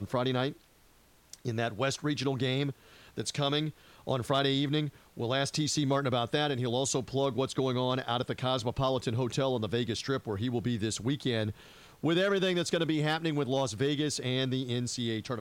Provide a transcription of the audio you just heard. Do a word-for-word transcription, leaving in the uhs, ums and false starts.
on Friday night in that West Regional game that's coming on Friday evening. We'll ask T C Martin about that, and he'll also plug what's going on out at the Cosmopolitan Hotel on the Vegas Strip, where he will be this weekend with everything that's going to be happening with Las Vegas and the N C A A tournament.